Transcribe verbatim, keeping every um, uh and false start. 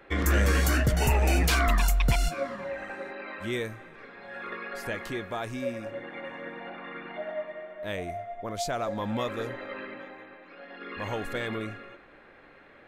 Yeah, it's that kid Vahid. Hey, wanna shout out my mother, my whole family.